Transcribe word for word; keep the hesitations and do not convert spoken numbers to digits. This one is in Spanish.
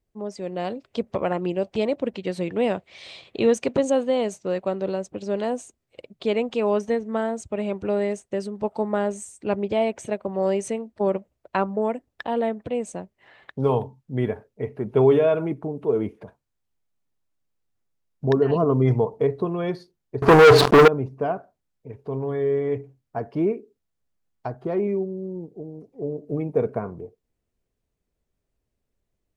emocional que para mí no tiene porque yo soy nueva. ¿Y vos qué pensás de esto? De cuando las personas eh, quieren que vos des más, por ejemplo, des, des un poco más la milla extra, como dicen, por amor a la empresa. No, mira, este, te voy a dar mi punto de vista. Volvemos a Dale. lo mismo. Esto no es, esto no es una amistad. Esto no es. Aquí, aquí hay un, un, un- un intercambio.